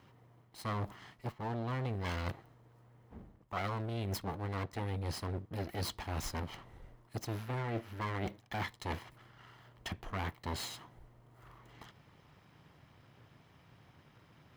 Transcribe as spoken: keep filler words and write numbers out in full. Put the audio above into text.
So if we're learning that, by all means, what we're not doing is um, is passive. It's very, very active to practice.